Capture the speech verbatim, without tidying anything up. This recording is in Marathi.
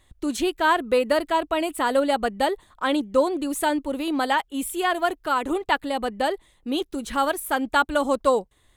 तुझी कार बेदरकारपणे चालवल्याबद्दल आणि दोन दिवसांपूर्वी मला ई सी आर वर काढून टाकल्याबद्दल मी तुझ्यावर संतापलो होतो.